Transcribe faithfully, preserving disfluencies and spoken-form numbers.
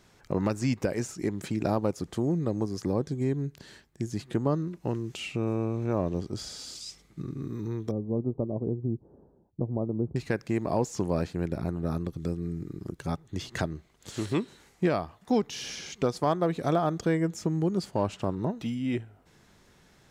Aber man sieht, da ist eben viel Arbeit zu tun, da muss es Leute geben, die sich kümmern und äh, ja, das ist, da sollte es dann auch irgendwie nochmal eine Möglichkeit geben, auszuweichen, wenn der ein oder andere dann gerade nicht kann. Mhm. Ja, gut, das waren, glaube ich, alle Anträge zum Bundesvorstand, ne? Die